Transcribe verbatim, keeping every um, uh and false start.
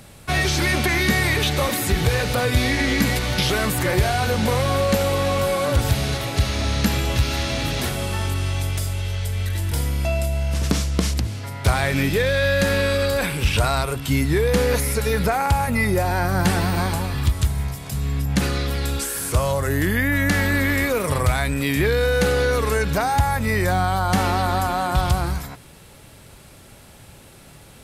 Знаешь ли ты, что в себе таит женская любовь? Тайные, жаркие свидания, ссоры, ранние рыдания.